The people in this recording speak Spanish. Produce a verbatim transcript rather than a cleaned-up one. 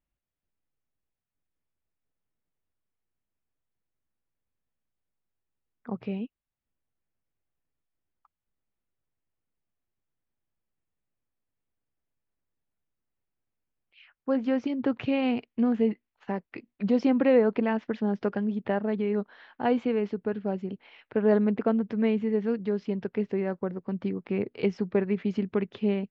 Ok, pues yo siento que, no sé, o sea, que yo siempre veo que las personas tocan guitarra y yo digo, ay, se ve súper fácil, pero realmente cuando tú me dices eso, yo siento que estoy de acuerdo contigo, que es súper difícil porque